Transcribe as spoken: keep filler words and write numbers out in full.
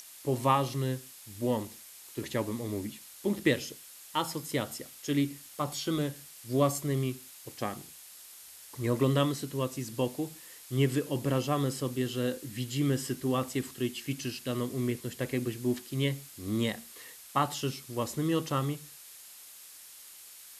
poważny błąd, który chciałbym omówić. Punkt pierwszy. Asocjacja, czyli patrzymy własnymi oczami. Nie oglądamy sytuacji z boku, nie wyobrażamy sobie, że widzimy sytuację, w której ćwiczysz daną umiejętność tak, jakbyś był w kinie. Nie. Patrzysz własnymi oczami,